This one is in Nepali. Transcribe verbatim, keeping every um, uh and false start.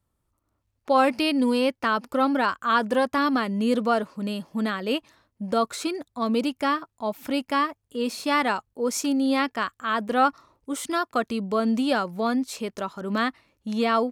पर्टेनुए तापक्रम र आर्द्रतामा निर्भर हुने हुनाले दक्षिण अमेरिका, अफ्रिका, एसिया र ओसिनियाका आर्द्र उष्णकटिबन्धीय वन क्षेत्रहरूमा याऊ